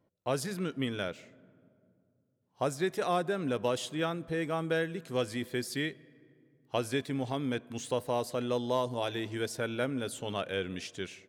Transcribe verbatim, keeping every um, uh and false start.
Aziz müminler, Hazreti Adem'le başlayan peygamberlik vazifesi, Hazreti Muhammed Mustafa sallallahu aleyhi ve sellem'le sona ermiştir.